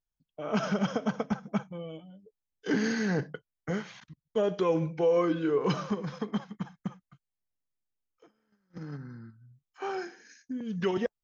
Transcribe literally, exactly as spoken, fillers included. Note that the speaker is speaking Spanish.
Mato a un pollo. Yo ya